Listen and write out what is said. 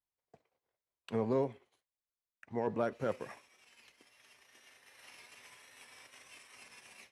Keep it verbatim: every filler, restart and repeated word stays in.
And a little more black pepper.